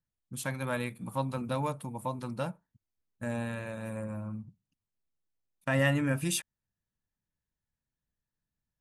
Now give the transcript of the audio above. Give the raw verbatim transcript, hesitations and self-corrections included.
مش هكدب عليك، بفضل دوت وبفضل ده. آه فيعني ما فيش